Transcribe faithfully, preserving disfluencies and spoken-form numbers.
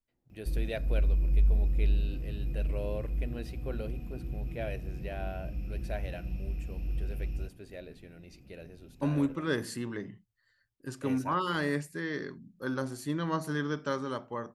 Yo estoy de acuerdo, porque como que el, el terror que no es psicológico es como que a veces ya lo exageran mucho, muchos efectos especiales y uno ni siquiera se O asusta de muy verdad. predecible. Es como, Exacto. ah, este, el asesino va a salir detrás de la puerta.